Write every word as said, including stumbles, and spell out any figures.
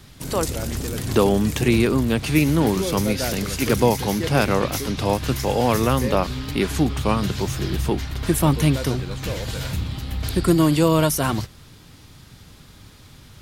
De tre unga kvinnor som misstänks ligga bakom terrorattentatet på Arlanda är fortfarande på fri fot. Hur fan tänkte hon? Hur kunde hon göra så här mot